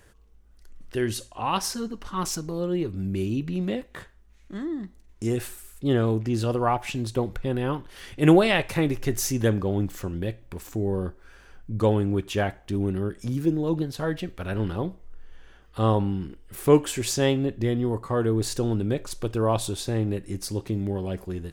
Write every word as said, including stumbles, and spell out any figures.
There's also the possibility of maybe Mick. Mm. If, you know, these other options don't pan out. In a way, I kind of could see them going for Mick before going with Jack Doohan or even Logan Sargent, but I don't know. Um, folks are saying that Daniel Ricciardo is still in the mix, but they're also saying that it's looking more likely that